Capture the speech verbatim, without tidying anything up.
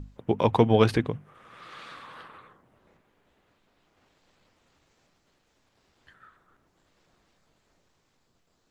À quoi bon rester, quoi.